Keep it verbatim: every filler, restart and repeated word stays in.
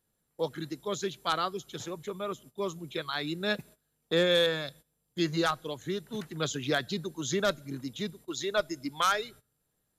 Ο κριτικός έχει παράδοση και σε όποιο μέρος του κόσμου και να είναι, ε, τη διατροφή του, τη μεσογειακή του κουζίνα, την κριτική του κουζίνα, την τιμάει